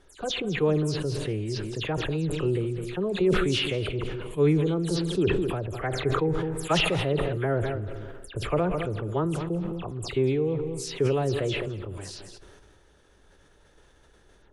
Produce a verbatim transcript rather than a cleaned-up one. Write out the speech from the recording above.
Such enjoyments as these, the Japanese believe, cannot be appreciated or even understood by the practical, rush-ahead American, the product of the wonderful, material civilization of the West.